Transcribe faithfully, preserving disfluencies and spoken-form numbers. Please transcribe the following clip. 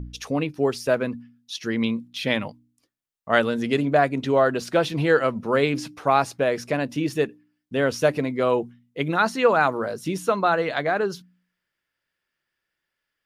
twenty-four seven streaming channel. All right, Lindsay, getting back into our discussion here of Braves prospects, kind of teased it there a second ago. Ignacio Alvarez, he's somebody, I got his